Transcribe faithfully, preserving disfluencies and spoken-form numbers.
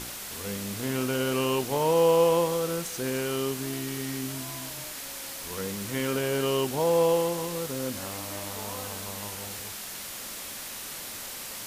Bring me little water, Sylvie. Bring me little water now.